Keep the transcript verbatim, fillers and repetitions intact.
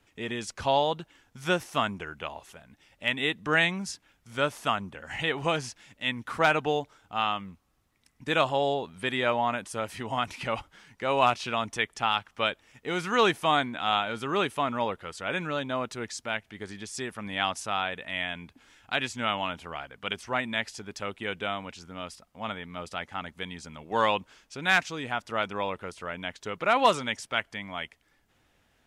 It is called the Thunder Dolphin, and it brings the thunder. It was incredible. Um, did a whole video on it, so if you want to go go watch it on TikTok. But it was really fun. Uh, it was a really fun roller coaster. I didn't really know what to expect because you just see it from the outside, and I just knew I wanted to ride it. But it's right next to the Tokyo Dome, which is the most one of the most iconic venues in the world. So naturally, you have to ride the roller coaster right next to it. But I wasn't expecting like